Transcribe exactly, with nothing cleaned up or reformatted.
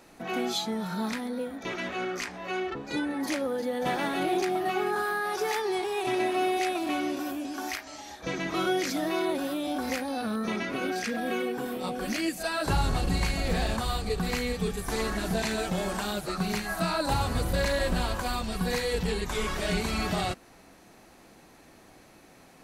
अपनी सलामती है मांगती तुझसे नजर हो नाज़नी, सलाम से नाकाम से दिल की कई बात